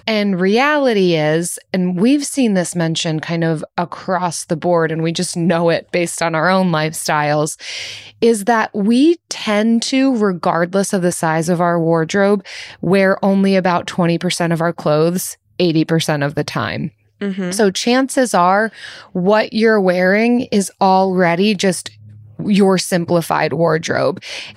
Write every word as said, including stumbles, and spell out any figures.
And reality is, and we've seen this mentioned kind of across the board, and we just know it based on our own lifestyles, is that we tend to, regardless of the size of our wardrobe, wear only about twenty percent of our clothes eighty percent of the time. Mm-hmm. So chances are what you're wearing is already just your simplified wardrobe.